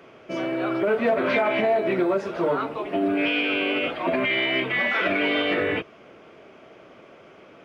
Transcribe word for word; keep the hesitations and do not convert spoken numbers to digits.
So if you have a chopped head, you can listen to him.